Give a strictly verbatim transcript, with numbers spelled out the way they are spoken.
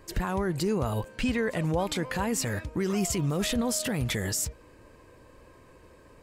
Power duo, Peter and Walter Kaiser, release Emotional Strangers.